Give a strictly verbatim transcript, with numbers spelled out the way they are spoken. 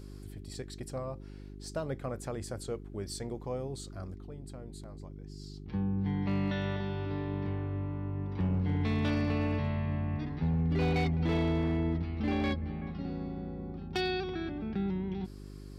fifty-six guitar, standard kind of telly setup with single coils, and the clean tone sounds like this.